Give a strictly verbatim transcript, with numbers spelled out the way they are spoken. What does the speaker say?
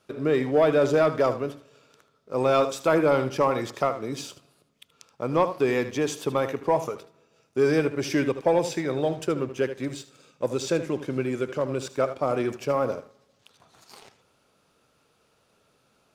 Me, why does our government allow state-owned Chinese companies are not there just to make a profit? They're there to pursue the policy and long-term objectives of the Central Committee of the Communist Party of China.